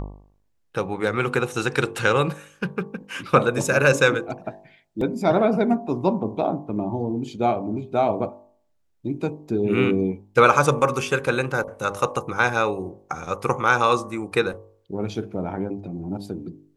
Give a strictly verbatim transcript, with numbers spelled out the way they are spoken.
طب وبيعملوا كده في تذاكر الطيران ولا دي سعرها ثابت؟ لا دي سعرها بقى زي ما انت تظبط بقى، انت ما هو ملوش دعوه، ملوش دعوه بقى. انت ت... امم. طب على حسب برضو الشركة اللي انت هت- هتخطط معاها وهتروح معاها قصدي وكده. ولا شركه ولا حاجه، انت مع نفسك